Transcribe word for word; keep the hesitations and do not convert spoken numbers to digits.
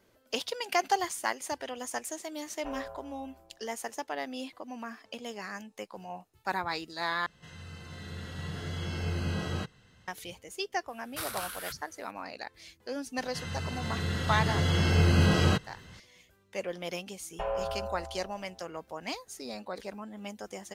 Es que me encanta la salsa, pero la salsa se me hace más como, la salsa para mí es como más elegante, como para bailar. Una fiestecita con amigos, vamos a poner salsa y vamos a bailar. Entonces me resulta como más para fiesta. Pero el merengue sí, es que en cualquier momento lo pones y en cualquier momento te hace